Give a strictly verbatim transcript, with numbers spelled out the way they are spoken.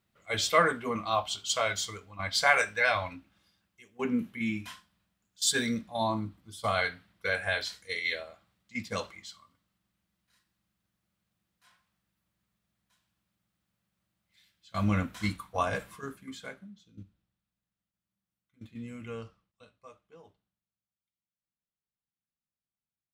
I started doing opposite sides so that when I sat it down, it wouldn't be sitting on the side that has a uh, detail piece on it. So I'm going to be quiet for a few seconds and continue to let Buck build.